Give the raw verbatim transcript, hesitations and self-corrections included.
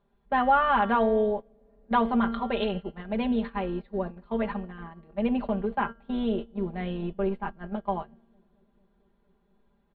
แปลว่าเราเราสมัครเข้าไปเองถูกไหมไม่ได้มีใครชวนเข้าไปทำงานหรือไม่ได้มีคนรู้จักที่อยู่ในบริษัทนั้นมาก่อน